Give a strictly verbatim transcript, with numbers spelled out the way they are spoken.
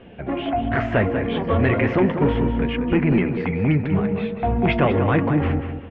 receitas, marcação de consultas, pagamentos e muito mais. Instale MyConf